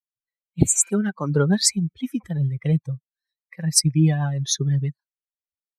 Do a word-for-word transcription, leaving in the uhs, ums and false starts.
Existía una controversia implícita en el decreto, que residía en su brevedad.